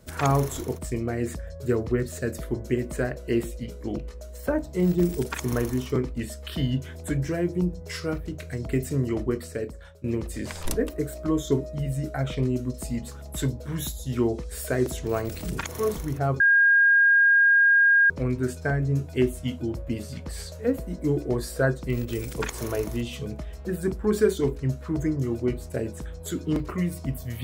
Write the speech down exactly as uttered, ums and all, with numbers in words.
how to optimize your website for better S E O. Search engine optimization is key to driving traffic and getting your website noticed. Let's explore some easy actionable tips to boost your site's ranking. First, we have understanding S E O basics. S E O or search engine optimization is the process of improving your website to increase its